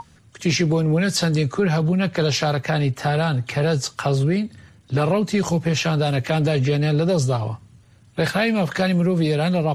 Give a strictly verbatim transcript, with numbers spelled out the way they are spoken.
کتیشی بۆ نمونە چەندین کورد هەبوونە کە لە شارەکانی تاران، کەرەج، قەزوین لە ڕەوتی خۆپێشاندانەکاندا گیانیان لەدەست داوە. ڕێکخراوی مافەکانی مرۆڤی ئێران لە